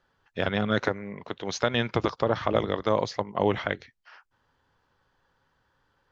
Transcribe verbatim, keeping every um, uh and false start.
يعني انا كان كنت مستني انت تقترح على الغردقه اصلا اول حاجه.